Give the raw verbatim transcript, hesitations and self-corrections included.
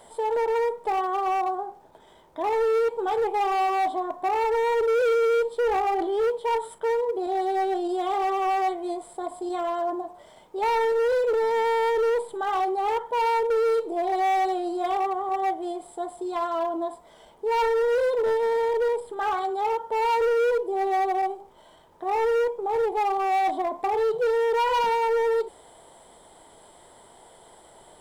Celebra Căit mălveaja Părălici, olici ascundeia Visasiana Я Вилелис Маня Памидея Visasianas Я Вилелис Маня Памидея Căit mălveaja Părălici